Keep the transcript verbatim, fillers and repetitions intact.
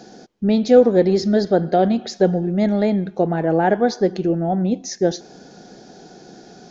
Menja organismes bentònics de moviment lent com ara larves de quironòmids gastròpodes.